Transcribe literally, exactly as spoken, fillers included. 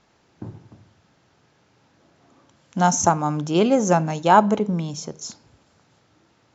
на самом деле за ноябрь месяц